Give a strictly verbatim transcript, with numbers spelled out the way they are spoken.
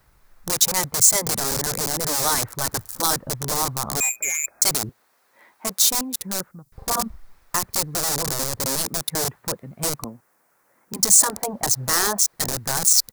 which had descended on her in middle life like a flood of lava on the city, had changed her from a plump, active little woman with a neatly turned foot and ankle into something as vast and august